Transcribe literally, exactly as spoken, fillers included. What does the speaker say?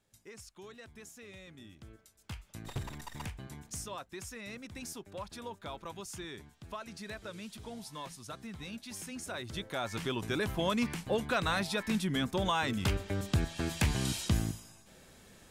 Escolha T C M. Só a T C M tem suporte local para você. Fale diretamente com os nossos atendentes sem sair de casa pelo telefone ou canais de atendimento online.